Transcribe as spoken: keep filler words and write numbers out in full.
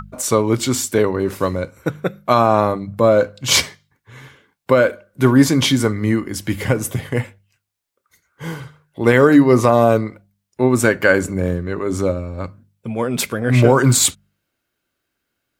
so let's just stay away from it. um, but she, but the reason she's a mute is because they, Larry was on, what was that guy's name? It was uh, the Morton Springer show. Morton Sp-